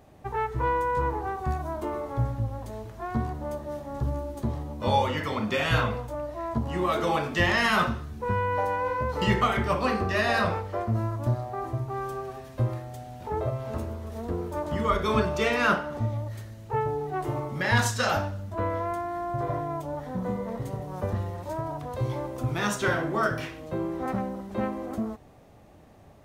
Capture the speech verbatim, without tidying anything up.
Oh, you're going down. You are going down. You are going down. You are going down. Master. The master at work.